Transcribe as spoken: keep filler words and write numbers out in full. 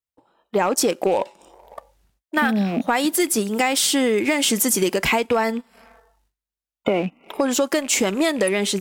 了解过。那怀疑自己应该是认识自己的一个开端，对，或者说更全面的认识